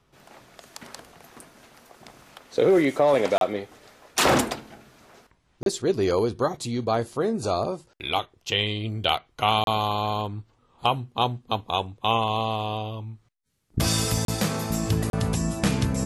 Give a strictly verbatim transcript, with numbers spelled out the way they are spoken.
So who are you calling about me? This Ridley-O is brought to you by friends of Blockchain dot com. Hum, hum, hum, hum, hum.